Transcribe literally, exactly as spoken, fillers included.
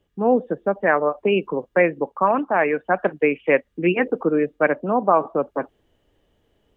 Mūsu sociālo tīklu Facebook kontā jūs atradīsiet vietu, kuru jūs varat nobalsot par